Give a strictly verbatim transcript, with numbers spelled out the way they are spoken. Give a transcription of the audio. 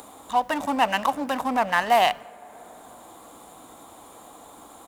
เขาเป็นคนแบบนั้นก็คงเป็นคนแบบนั้นแหละ